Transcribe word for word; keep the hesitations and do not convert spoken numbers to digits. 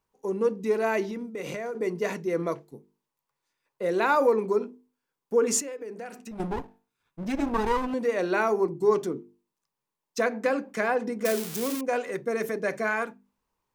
o noddira yimɓe hewɓe jahde e makko. E laawol ngol poliseɓe dartini mo jiɗi mo rewnude e laawol gotol caggal kaldigal jungal e préfet Dakar